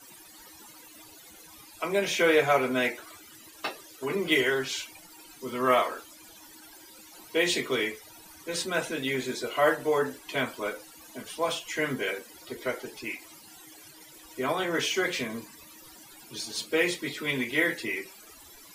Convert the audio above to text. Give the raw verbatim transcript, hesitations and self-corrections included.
I'm going to show you how to make wooden gears with a router. Basically, this method uses a hardboard template and flush trim bit to cut the teeth. The only restriction is the space between the gear teeth